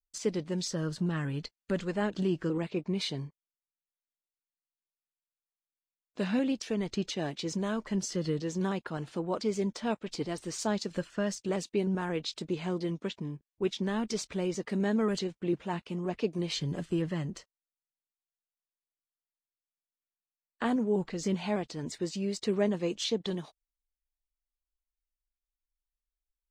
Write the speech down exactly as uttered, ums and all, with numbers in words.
considered themselves married, but without legal recognition. The Holy Trinity Church is now considered as an icon for what is interpreted as the site of the first lesbian marriage to be held in Britain, which now displays a commemorative blue plaque in recognition of the event. Anne Walker's inheritance was used to renovate Shibden Hall.